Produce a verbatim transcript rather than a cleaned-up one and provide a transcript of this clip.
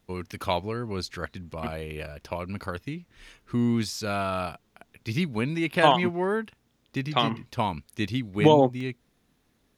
The Cobbler was directed by uh, Todd McCarthy, who's uh, did he win the Academy Tom. Award? Did he? Tom. Did, Tom. Did he win well, the?